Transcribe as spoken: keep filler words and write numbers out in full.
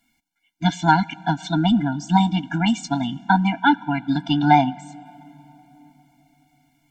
The flock of flamingos landed gracefully on their awkward-looking legs.